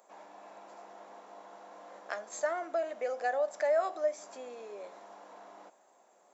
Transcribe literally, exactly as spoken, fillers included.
ансамбль Белгородской области.